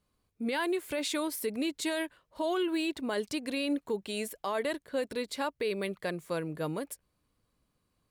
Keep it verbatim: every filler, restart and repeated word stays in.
میانہِ فرٛٮ۪شو سِگنیچر ہول wheat multi گرٛین cookies آرڈرٕ خٲطرٕ چھا پیمیٚنٹ کنفٔرم گٔمٕژ؟